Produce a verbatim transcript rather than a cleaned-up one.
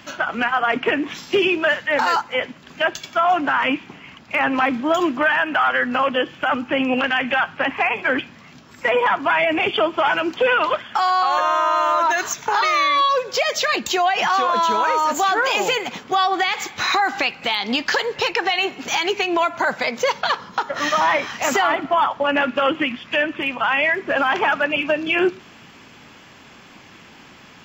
somehow I can steam it, and oh. it, it's just so nice. And my little granddaughter noticed something when I got the hangers. They have my initials on them, too. Oh, oh that's funny. Oh, that's right, Joy. Oh, Joy, that's well, true. Isn't, well, that's perfect, then. You couldn't pick of any anything more perfect. Right. And so, I bought one of those expensive irons, and I haven't even used